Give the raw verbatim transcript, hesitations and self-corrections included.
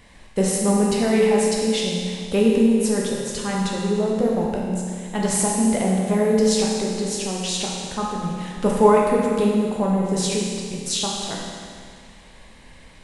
This momentary hesitation gave the insurgents time to reload their weapons, and a second and very destructive discharge struck the company before it could gain the corner of the street, its shelter.